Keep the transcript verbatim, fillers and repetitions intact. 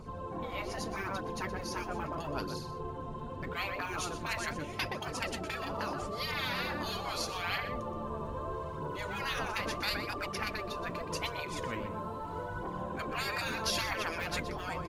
Use this power to protect myself from others. The great power should measure epic potential health. Yeah, Overslay. You run out of H P, you'll be tapping to the continue screen. The player can charge a magic point